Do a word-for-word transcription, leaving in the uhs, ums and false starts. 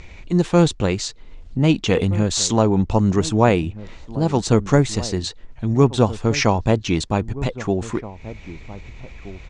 In the first place, nature in her slow and ponderous way levels her processes and rubs off her sharp edges by perpetual fri-